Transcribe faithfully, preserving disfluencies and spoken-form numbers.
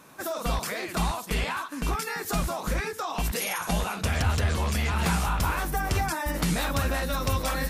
Esos ojitos, tía, con esos ojitos, tía. O dantela de comida, la papasta ya. Me vuelve loco con el